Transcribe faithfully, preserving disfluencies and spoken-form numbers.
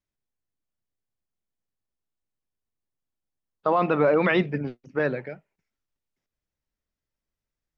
طبعا ده بقى يوم عيد بالنسبه لك، ها؟